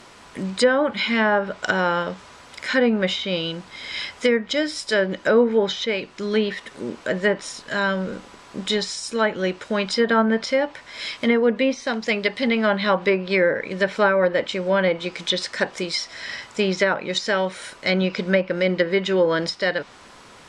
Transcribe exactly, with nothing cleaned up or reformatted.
don't have a cutting machine. They're just an oval shaped leaf that's um, just slightly pointed on the tip, and it would be something, depending on how big your the flower that you wanted, you could just cut these these out yourself, and you could make them individual instead of